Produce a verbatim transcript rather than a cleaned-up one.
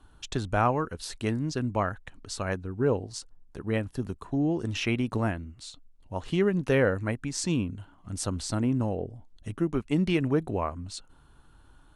'Tis bower of skins and bark beside the rills that ran through the cool and shady glens, while here and there might be seen, on some sunny knoll, a group of Indian wigwams.